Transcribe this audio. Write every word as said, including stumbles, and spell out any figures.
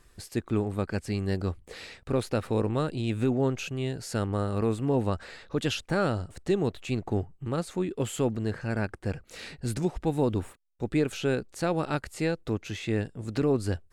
z cyklu wakacyjnego. Prosta forma i wyłącznie sama rozmowa, chociaż ta w tym odcinku ma swój osobny charakter. Z dwóch powodów. Po pierwsze, cała akcja toczy się w drodze.